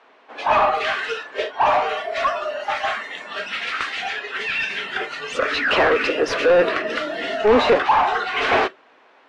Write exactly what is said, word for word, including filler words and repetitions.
Such a character, this bird, isn't she?